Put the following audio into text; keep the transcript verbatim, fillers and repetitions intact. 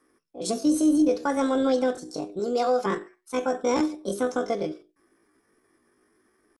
Je suis saisi de trois amendements identiques, numéro vingt, cinquante-neuf et cent trente-deux.